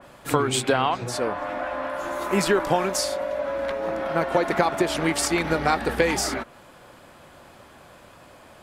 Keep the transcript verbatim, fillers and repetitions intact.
First down. So easier opponents, not quite the competition we've seen them have to face.